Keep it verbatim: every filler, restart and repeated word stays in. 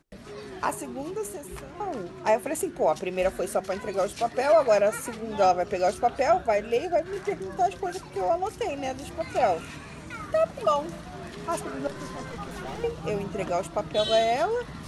A segunda sessão, aí eu falei assim, pô, a primeira foi só pra entregar os papéis, agora a segunda ela vai pegar os papéis, vai ler e vai me perguntar as coisas que eu anotei, né, dos papéis. Tá bom. A segunda sessão foi eu entregar os papéis a ela,